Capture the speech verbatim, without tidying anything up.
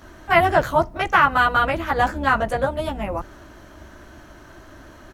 ไงถ้าเกิดเขาไม่ตามมามาไม่ทันแล้วคืองานมันจะเริ่มได้ยังไงวะ